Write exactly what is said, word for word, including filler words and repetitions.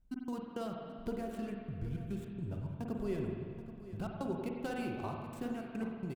వద్ద కొత్తగా cylinder bill చూసుకుని నమ్మకపోయాను. దాంతో ఒకేసారి ఆఫీసర్ని అప్పినట్టుంది.